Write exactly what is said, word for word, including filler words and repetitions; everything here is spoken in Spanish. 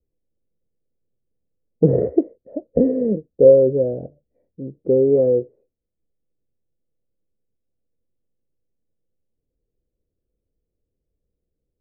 No, o sea, que digas,